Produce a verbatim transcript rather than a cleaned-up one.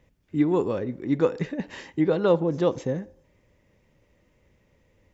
you work [what] you you got you got a lot of odd jobs sia